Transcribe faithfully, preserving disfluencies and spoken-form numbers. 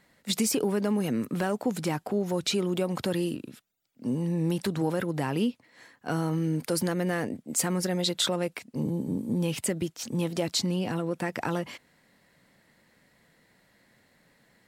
Vždy si uvedomujem veľkú vďaku voči ľuďom, ktorí mi tú dôveru dali. Um, to znamená, samozrejme, že človek nechce byť nevďačný alebo tak, ale